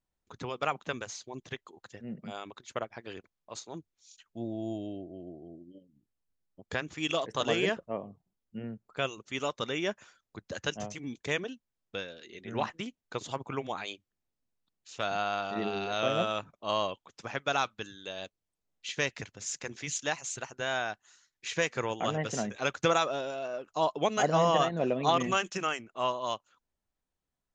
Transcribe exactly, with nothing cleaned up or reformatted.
كنت بلعب اوكتان بس، وان تريك اوكتان، م- ما, ما كنتش بلعب حاجه غيره اصلا. و... وكان في لقطه ليا، استمريت اه. امم. كان في لقطه ليا كنت قتلت اه. تيم كامل، ب... يعني امم. لوحدي، كان صحابي كلهم واقعين. ف دي الفاينل. اه كنت بحب العب بال، مش فاكر، بس كان في سلاح، السلاح ده مش فاكر ار والله، بس تسعة وتسعين. انا كنت بلعب اه اه ار واحد اه تسعة وتسعين ولا ار وينج مان؟ تسعة وتسعين اه اه